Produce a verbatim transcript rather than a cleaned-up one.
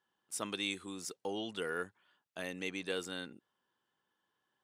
somebody who's older and maybe doesn't